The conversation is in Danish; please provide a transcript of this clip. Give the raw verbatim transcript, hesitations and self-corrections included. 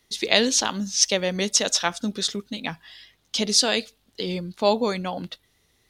Hvis vi alle sammen skal være med til at træffe nogle beslutninger, kan det så ikke øh, foregå enormt